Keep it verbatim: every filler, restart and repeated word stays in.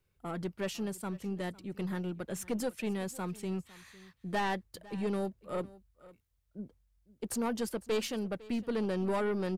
uh, depression is something that you can handle, but a schizophrenia is something that, you know, uh, it's not just the patient, but people in the environment